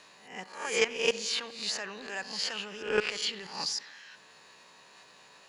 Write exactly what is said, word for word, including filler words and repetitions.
la troisième édition du Salon de la conciergerie locative de France.